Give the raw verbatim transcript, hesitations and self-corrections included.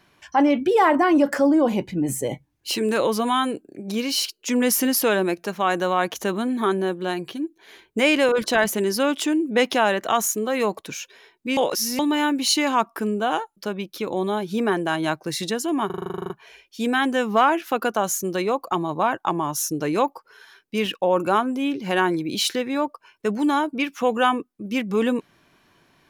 Hani bir yerden yakalıyor hepimizi. Şimdi o zaman giriş cümlesini söylemekte fayda var kitabın, Hannah Blank'in. Neyle ölçerseniz ölçün, bekaret aslında yoktur. Bir sizin olmayan bir şey hakkında tabii ki ona himenden yaklaşacağız ama himen de var fakat aslında yok, ama var ama aslında yok. Bir organ değil, herhangi bir işlevi yok ve buna bir program, bir bölüm